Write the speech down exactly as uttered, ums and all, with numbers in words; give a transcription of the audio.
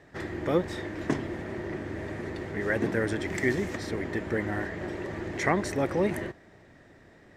boat. We read that there was a jacuzzi, so we did bring our trunks, luckily.